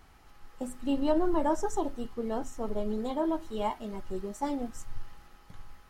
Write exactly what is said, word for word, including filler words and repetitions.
Escribió numerosos artículos sobre mineralogía en aquellos años.